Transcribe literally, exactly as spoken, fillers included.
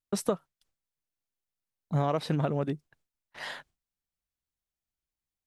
يا اسطى انا ما اعرفش المعلومه دي.